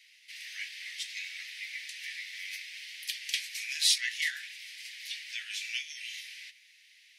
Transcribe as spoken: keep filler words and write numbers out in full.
On this side here, there is no